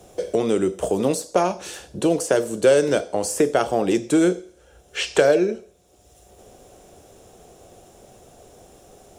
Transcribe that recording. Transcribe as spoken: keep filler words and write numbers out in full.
on ne le prononce pas. Donc ça vous donne, en séparant les deux, shtel,